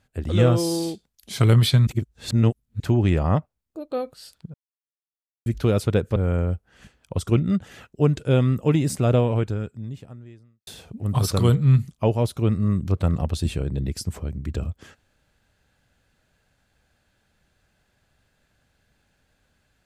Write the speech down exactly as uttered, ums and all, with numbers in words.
Elias. Schalömchen. Notoria. Victoria ist heute äh, aus Gründen. Und ähm, Olli ist leider heute nicht anwesend. Und aus dann, Gründen. Auch aus Gründen, wird dann aber sicher in den nächsten Folgen wieder